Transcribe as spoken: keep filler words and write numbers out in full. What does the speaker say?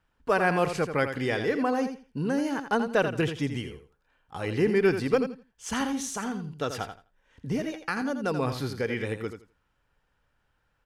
परामर्श प्रक्रियाले मलाई नयाँ अन्तर्दृष्टि दियो। अहिले मेरो जीवन साह्रै शान्त छ, धेरै आनन्द महसुस गरिरहेको छु।